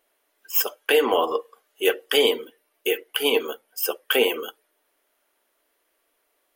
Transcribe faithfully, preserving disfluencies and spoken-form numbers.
Teqqimeḍ, yeqqim, iqqim, teqqim.